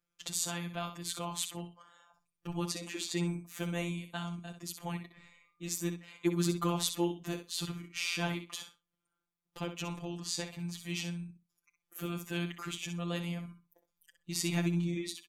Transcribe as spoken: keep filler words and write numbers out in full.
to say about this gospel. But what's interesting for me um, at this point is that it was a gospel that sort of shaped Pope John Paul the Second's vision for the third Christian millennium. You see, having used